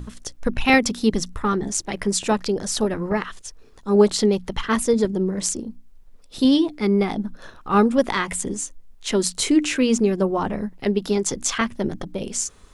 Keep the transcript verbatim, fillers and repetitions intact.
prepared to keep his promise by constructing a sort of raft on which to make the passage of the Mersey. He and Neb, armed with axes, chose two trees near the water and began to attack them at the base.